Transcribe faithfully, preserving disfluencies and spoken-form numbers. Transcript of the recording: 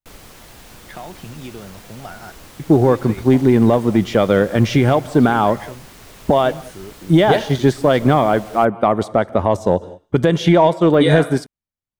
People who are completely in love with each other, and she helps him out, but yeah, yeah. she's just like, no, I, I I respect the hustle. But then she also like yeah. has this